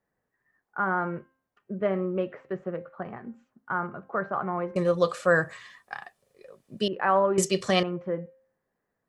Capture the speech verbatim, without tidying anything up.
um, then make specific plans. Um, of course, I'm always going to look for, uh, be, I'll always be planning to